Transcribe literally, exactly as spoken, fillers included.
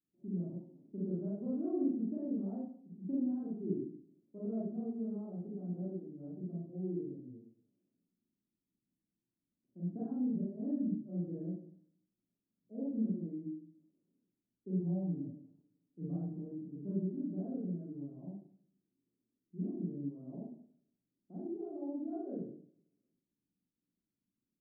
you know, that they're better. But really it's the same, right? It's the same attitude. Whether I tell you or not, I think I'm better than you. I think I'm holier than you. And sadly, the end of this, ultimately, is loneliness, is isolation. Because if you're better than everyone else, you don't need anyone else. Right? You got it all together.